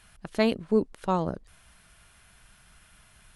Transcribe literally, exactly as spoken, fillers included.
A faint whoop followed.